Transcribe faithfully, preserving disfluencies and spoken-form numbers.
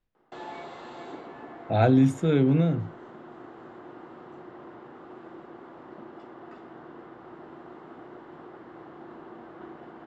Ah, listo de una.